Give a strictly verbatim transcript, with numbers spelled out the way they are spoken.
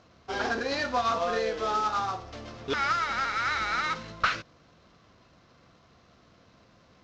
अरे बाप रे बाप।